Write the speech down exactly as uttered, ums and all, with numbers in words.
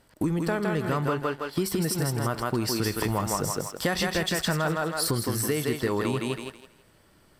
Uimitoarele lui Gumball este un desen animat cu o istorie frumoasă. Chiar și pe acest canal sunt zeci de teorii